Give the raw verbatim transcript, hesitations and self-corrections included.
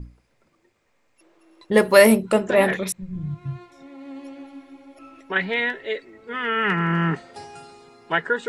Lo puedes encontrar en restaurantes. My hand, it, mm, my cursor